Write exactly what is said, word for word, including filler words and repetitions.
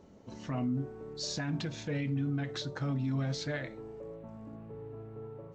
from Santa Fe, New Mexico, U S A.